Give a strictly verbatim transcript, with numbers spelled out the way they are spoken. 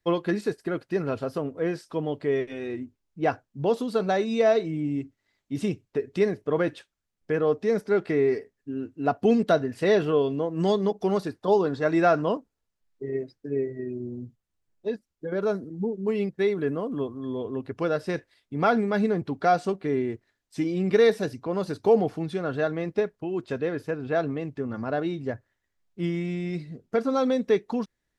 Por lo que dices, creo que tienes la razón. Es como que ya, vos usas la I A y, y sí, te- tienes provecho, pero tienes creo que l- la punta del cerro, no, no, no conoces todo en realidad, ¿no? Este, es de verdad muy, muy increíble, ¿no? Lo, lo, lo que puede hacer. Y más me imagino en tu caso que si ingresas y conoces cómo funciona realmente, pucha, debe ser realmente una maravilla. Y personalmente,